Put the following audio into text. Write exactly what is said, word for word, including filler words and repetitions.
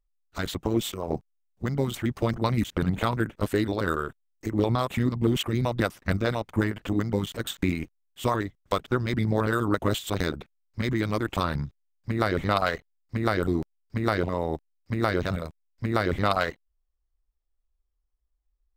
I suppose so. Windows three point one has been encountered a fatal error. It will now cue the blue screen of death and then upgrade to Windows X P. Sorry, but there may be more error requests ahead. Maybe another time. Miyahai. Miyahu. Miyaho. Miyahana. Miyahai.